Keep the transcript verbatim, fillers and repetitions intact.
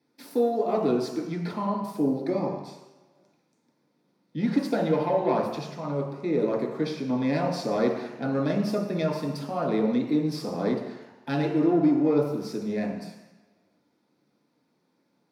Fool others, but you can't fool God. You could spend your whole life just trying to appear like a Christian on the outside and remain something else entirely on the inside, and it would all be worthless in the end.